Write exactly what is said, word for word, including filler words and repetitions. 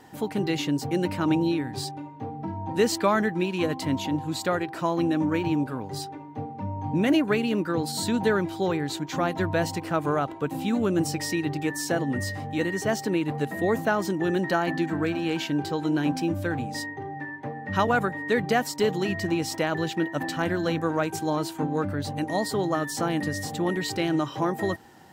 conditions in the coming years. This garnered media attention, who started calling them Radium Girls. Many Radium Girls sued their employers, who tried their best to cover up, but few women succeeded to get settlements, yet it is estimated that four thousand women died due to radiation till the nineteen thirties. However, their deaths did lead to the establishment of tighter labor rights laws for workers and also allowed scientists to understand the harmful effects